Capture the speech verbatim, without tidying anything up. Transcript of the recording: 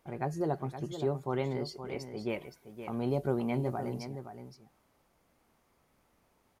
Encarregats de la construcció foren els Esteller, família provinent de València.